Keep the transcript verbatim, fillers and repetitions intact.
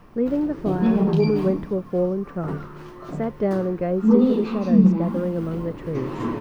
Leaving the fire, the woman went to a fallen trunk, sat down and gazed into the shadows gathering among the trees.